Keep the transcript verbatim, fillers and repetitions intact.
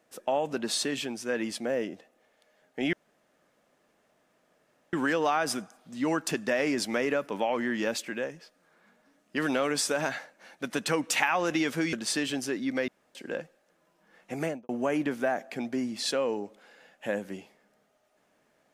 with all the decisions that he's made. I mean, you realize that your today is made up of all your yesterdays? You ever notice that? That the totality of who you, the decisions that you made yesterday. And man, the weight of that can be so heavy.